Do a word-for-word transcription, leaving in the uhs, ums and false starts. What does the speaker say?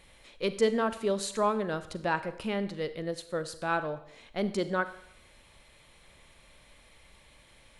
It did not feel strong enough to back a candidate in its first battle, and did not